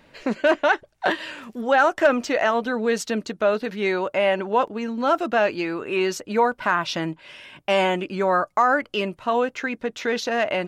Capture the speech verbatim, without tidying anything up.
Welcome to Elder Wisdom to both of you. And what we love about you is your passion and your art in poetry, Patricia. And